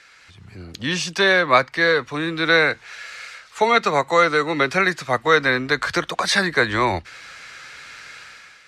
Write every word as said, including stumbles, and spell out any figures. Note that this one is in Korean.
음, 이 시대에 맞게 본인들의 포맷도 바꿔야 되고 멘탈리티도 바꿔야 되는데 그대로 똑같이 하니까요.